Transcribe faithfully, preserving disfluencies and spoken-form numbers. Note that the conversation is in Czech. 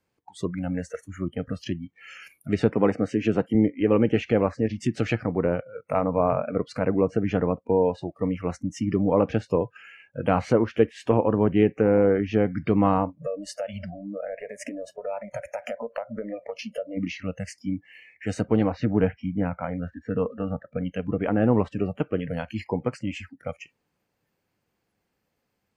působí na ministerstvu životního prostředí. Vysvětlovali jsme si, že zatím je velmi těžké vlastně říci, co všechno bude ta nová evropská regulace vyžadovat po soukromých vlastnících domů, ale přesto dá se už teď z toho odvodit, že kdo má velmi starý dům, energeticky nehospodárný, tak tak jako tak by měl počítat v nejbližších letech s tím, že se po něm asi bude chtít nějaká investice do, do zateplení té budovy a nejenom vlastně do zateplení, do nějakých komplexnějších úprav.